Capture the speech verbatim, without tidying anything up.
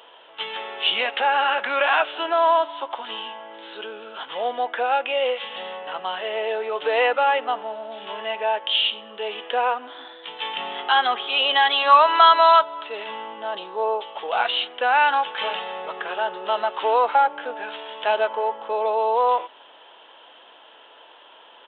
冷えたグラスの底に映るあの面影、名前を呼べば今も胸がきしんでいた。あの日何を守って何を壊したのかわからぬまま紅白がただ心を